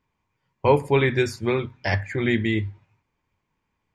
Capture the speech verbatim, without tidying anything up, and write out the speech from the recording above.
Hopefully this will actually be